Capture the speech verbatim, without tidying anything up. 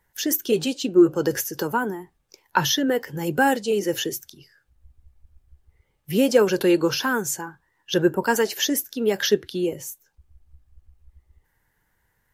Wszystkie dzieci były podekscytowane, a Szymek najbardziej ze wszystkich. Wiedział, że to jego szansa, żeby pokazać wszystkim, jak szybki jest.